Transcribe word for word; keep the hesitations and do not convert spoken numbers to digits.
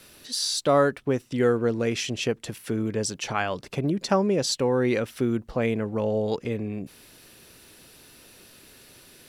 Start with your relationship to food as a child. Can you tell me a story of food playing a role in